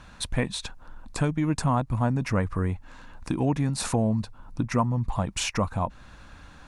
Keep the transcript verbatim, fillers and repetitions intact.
pitched, Toby retired behind the drapery, the audience formed, the drum and pipes struck up.